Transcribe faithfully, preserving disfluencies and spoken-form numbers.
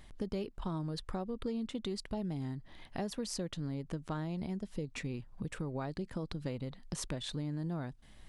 The date palm was probably introduced by man, as were certainly the vine and the fig tree, which were widely cultivated, especially in the north.